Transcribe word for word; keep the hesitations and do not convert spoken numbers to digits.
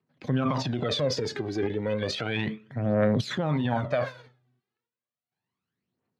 Première partie de l'équation, c'est est-ce que vous avez les moyens de l'assurer, euh, soit en ayant un taf